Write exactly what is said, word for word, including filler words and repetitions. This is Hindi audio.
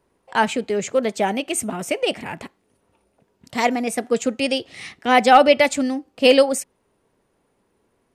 आशुतोष को अचानक इस भाव से देख रहा था। खैर मैंने सबको छुट्टी दी, कहा जाओ बेटा छुन्नू खेलो। उस